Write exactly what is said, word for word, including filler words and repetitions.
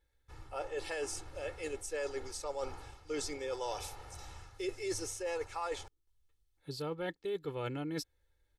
Uh, it has uh, ended sadly with someone losing their life. It is a sad occasion. ज़ाबैक ते governor ने